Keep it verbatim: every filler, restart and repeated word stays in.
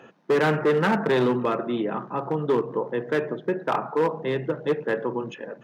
Per Antennatre Lombardia ha condotto Effetto Spettacolo ed Effetto Concerto.